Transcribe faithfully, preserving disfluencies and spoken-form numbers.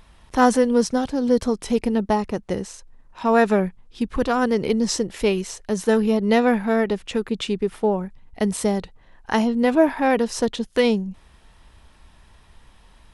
Thazin was not a little taken aback at this. However, he put on an innocent face, as though he had never heard of Chokichi before, and said, "I have never heard of such a thing."